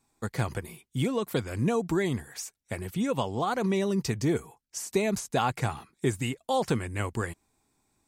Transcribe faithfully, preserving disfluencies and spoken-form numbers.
or company, you look for the no-brainers. And if you have a lot of mailing to do, Stamps dot com is the ultimate no-brainer.